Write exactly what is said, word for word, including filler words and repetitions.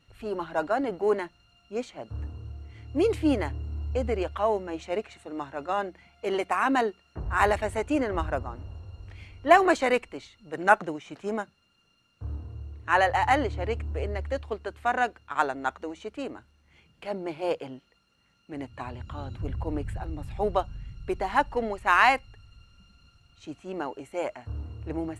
في مهرجان الجونة يشهد. مين فينا قدر يقاوم ما يشاركش في المهرجان اللي اتعمل على فساتين المهرجان؟ لو ما شاركتش بالنقد والشتيمة، على الأقل شاركت بإنك تدخل تتفرج على النقد والشتيمة. كم هائل من التعليقات والكوميكس المصحوبة بتهكم وساعات شتيمة وإساءة لممثلين